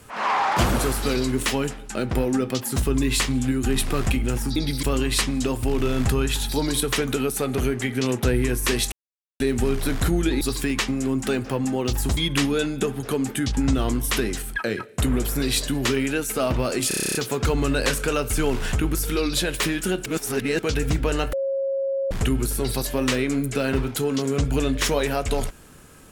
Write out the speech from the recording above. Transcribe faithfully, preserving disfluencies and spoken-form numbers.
Mich aus Berlin gefreut, ein paar Rapper zu vernichten, lyrisch paar Gegner zu in die verrichten, doch wurde enttäuscht. Freu mich auf interessantere Gegner, und daher ist echt. Den wollte coole Isos faken und ein paar Morde zu videoen, doch bekommt Typen namens Dave. Ey, du rappst nicht, du redest, aber ich hab vollkommene Eskalation. Du bist flirtig ein Filtritt, bist seit jetzt bei dir wie bei einer. Du bist unfassbar lame, deine Betonungen brüllen try hard, doch